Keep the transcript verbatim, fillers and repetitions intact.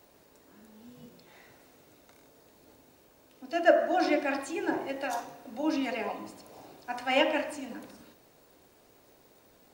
Вот эта Божья картина — это Божья реальность. А твоя картина?